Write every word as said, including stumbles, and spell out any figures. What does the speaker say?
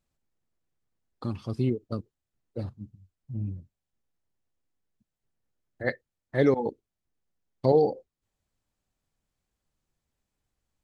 كان خطير. طب ده- مم. ح- حلو. هو